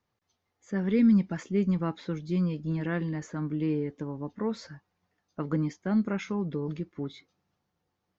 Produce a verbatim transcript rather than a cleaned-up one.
Со времени последнего обсуждения Генеральной Ассамблеей этого вопроса Афганистан прошел долгий путь.